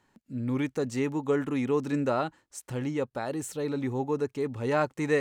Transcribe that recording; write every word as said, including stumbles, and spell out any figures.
ನುರಿತ ಜೇಬುಗಳ್ರು ಇರೋದ್ರಿಂದ ಸ್ಥಳೀಯ ಪ್ಯಾರಿಸ್ ರೈಲಲ್ಲಿ ಹೋಗೋದಕ್ಕೆ ಭಯ ಆಗ್ತಿದೆ.